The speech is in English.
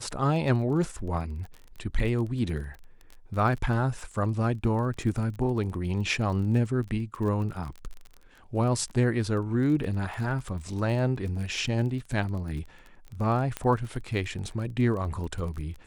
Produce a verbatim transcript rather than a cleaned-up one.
I am worth one to pay a weeder. Thy path from thy door to thy bowling green shall never be grown up. Whilst there is a rood and a half of land in the Shandy family, thy fortifications, my dear Uncle Toby,